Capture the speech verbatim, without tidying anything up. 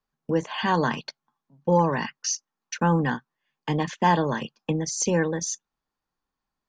with halite, borax, trona, and naphthalite in the Searles